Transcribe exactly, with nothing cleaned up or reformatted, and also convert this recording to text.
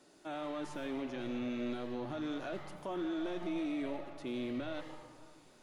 وسيجنبها الأتقى الذي يؤتي ماله